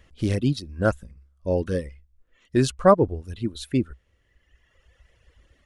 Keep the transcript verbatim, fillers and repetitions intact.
He had eaten nothing all day. It is probable that he was feverish.